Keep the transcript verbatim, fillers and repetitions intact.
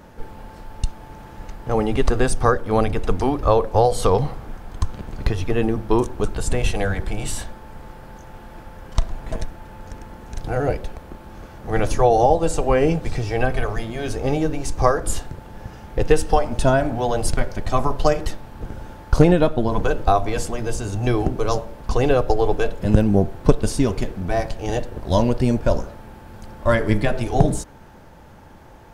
Now when you get to this part, you want to get the boot out also, because you get a new boot with the stationary piece. Okay. Alright. We're going to throw all this away because you're not going to reuse any of these parts. At this point in time, we'll inspect the cover plate, clean it up a little bit. Obviously this is new, but I'll clean it up a little bit, and then we'll put the seal kit back in it along with the impeller. Alright, we've got the old